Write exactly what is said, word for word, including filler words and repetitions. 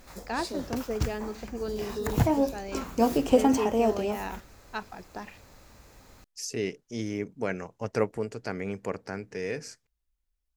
casa, sí. Entonces ya no tengo ninguna excusa de 여기 계산 잘해야 돼요. A, a faltar. Sí, y bueno, otro punto también importante es